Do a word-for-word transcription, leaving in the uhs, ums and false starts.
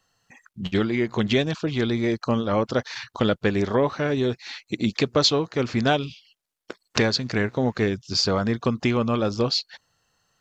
Yo ligué con Jennifer, yo ligué con la otra, con la pelirroja, yo, y, y ¿qué pasó? Que al final te hacen creer como que se van a ir contigo, ¿no? Las dos.